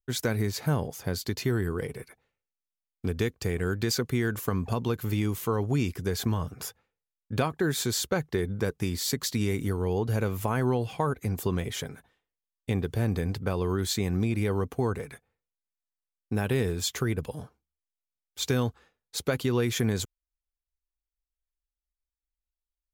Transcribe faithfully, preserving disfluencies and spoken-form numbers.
that his health has deteriorated. The dictator disappeared from public view for a week this month. Doctors suspected that the sixty-eight-year-old had a viral heart inflammation, independent Belarusian media reported. That is treatable. Still, speculation is